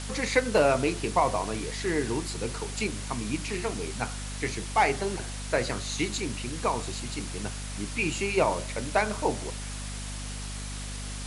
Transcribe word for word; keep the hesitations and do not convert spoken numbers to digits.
之声的媒体报道呢也是如此的口径，他们一致认为呢，这是拜登呢在向习近平告诉习近平呢，你必须要承担后果。